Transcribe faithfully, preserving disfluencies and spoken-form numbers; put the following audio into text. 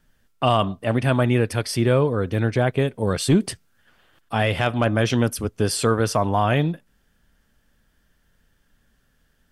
Um, every time I need a tuxedo or a dinner jacket or a suit, I have my measurements with this service online.